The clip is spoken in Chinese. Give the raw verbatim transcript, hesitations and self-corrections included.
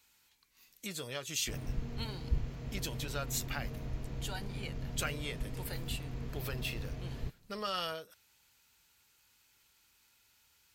一种要去选的，嗯，一种就是要指派的，专业的，专业的，不分区，不分区的，嗯，那么。